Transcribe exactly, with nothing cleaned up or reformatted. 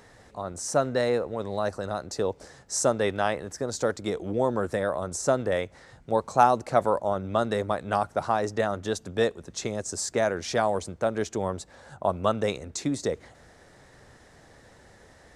on Sunday, more than likely not until Sunday night, and it's going to start to get warmer there on Sunday. More cloud cover on Monday might knock the highs down just a bit, with a chance of scattered showers and thunderstorms on Monday and Tuesday.